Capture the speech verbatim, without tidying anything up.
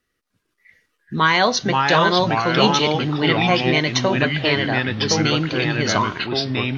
Miles McDonald Collegiate in Winnipeg, Manitoba, Canada was named in his honor.